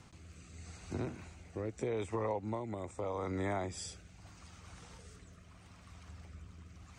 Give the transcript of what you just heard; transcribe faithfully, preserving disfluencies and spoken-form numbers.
Right there is where old Momo fell in the ice.